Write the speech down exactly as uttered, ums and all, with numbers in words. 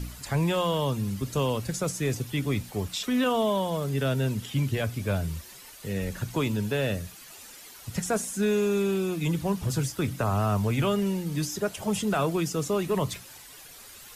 작년부터 텍사스에서 뛰고 있고 칠 년이라는 긴 계약 기간 예, 갖고 있는데 텍사스 유니폼을 벗을 수도 있다. 뭐 이런 뉴스가 조금씩 나오고 있어서 이건 어떻게